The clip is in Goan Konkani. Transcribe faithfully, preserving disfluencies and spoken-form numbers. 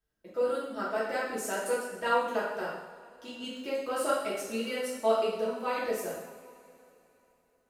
करून म्हाका त्या पिसाचोच डावट लागता की इतके कसो एक्सपिरियन्स हो एकदम वायट आसा.